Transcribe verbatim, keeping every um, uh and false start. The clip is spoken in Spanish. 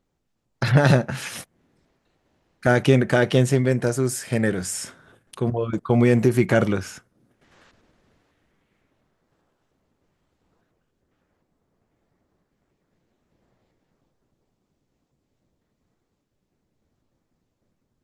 Cada quien, cada quien se inventa sus géneros. ¿Cómo, cómo identificarlos?